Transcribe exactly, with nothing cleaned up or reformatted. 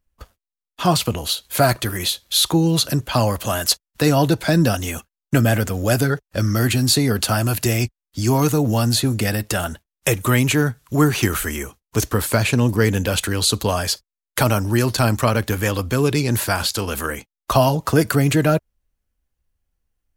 Hospitals, factories, schools, and power plants, they all depend on you. No matter the weather, emergency, or time of day, you're the ones who get it done. At Grainger, we're here for you with professional-grade industrial supplies. Count on real-time product availability and fast delivery. Call, click Grainger dot com.